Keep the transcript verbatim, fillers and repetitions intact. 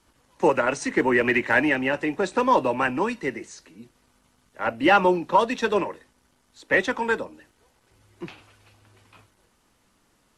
Può darsi che voi americani amiate in questo modo, ma noi tedeschi abbiamo un codice d'onore, specie con le donne.